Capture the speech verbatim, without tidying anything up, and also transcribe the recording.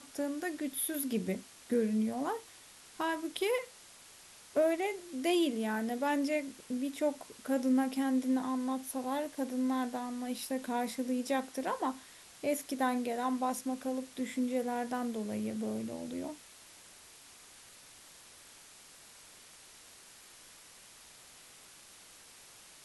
baktığında güçsüz gibi görünüyorlar. Halbuki öyle değil yani. Bence birçok kadına kendini anlatsalar kadınlar da anlayışla karşılayacaktır ama eskiden gelen basmakalıp düşüncelerden dolayı böyle oluyor.